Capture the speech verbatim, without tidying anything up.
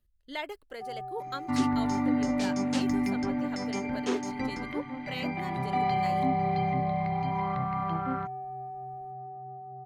లడఖ్ ప్రజలకు అమ్చి ఔషధం యొక్క మేధో సంపత్తి హక్కులను పరిరక్షించేందుకు ప్రయత్నాలు జరుగుతున్నాయి.